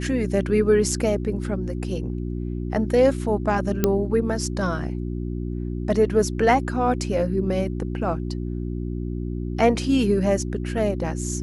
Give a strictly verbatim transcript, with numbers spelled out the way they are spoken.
true that we were escaping from the king, and therefore by the law we must die. But it was Blackheart here who made the plot, and he who has betrayed us.